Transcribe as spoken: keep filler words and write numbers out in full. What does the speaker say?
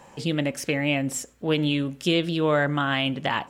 human experience when you give your mind that